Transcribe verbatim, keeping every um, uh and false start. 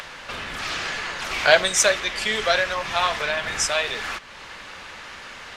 I'm inside the cube. I don't know how, but I'm inside it.